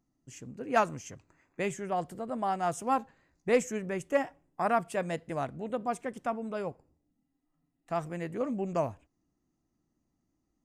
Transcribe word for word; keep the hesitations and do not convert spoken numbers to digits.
yazmışımdır, yazmışım. beş yüz altıda da manası var. beş yüz beşte Arapça metni var. Burada başka kitabımda yok. Tahmin ediyorum bunda var.